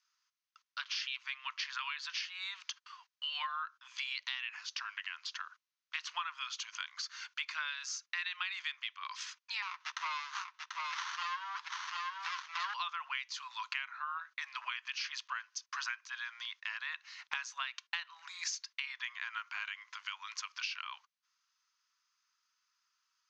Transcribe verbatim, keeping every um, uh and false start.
achieving what she's always achieved, or the edit has turned against her. It's one of those two things, because, and it might even be both. Yeah. Because, because no, no, there's no other way to look at her in the way that she's pre- presented in the edit as, like, at least aiding and abetting the villains of the show.